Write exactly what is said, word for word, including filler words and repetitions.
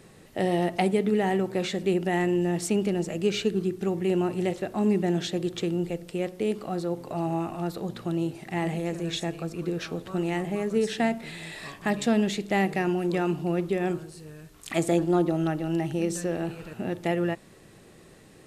Egyedülállók esetében szintén az egészségügyi probléma, illetve amiben a segítségünket kérték, azok a, az otthoni elhelyezések, az idős otthoni elhelyezések. Hát sajnos itt el kell mondjam, hogy ez egy nagyon-nagyon nehéz terület.